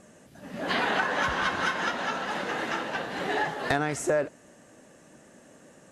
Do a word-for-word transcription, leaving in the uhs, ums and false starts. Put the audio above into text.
And I said,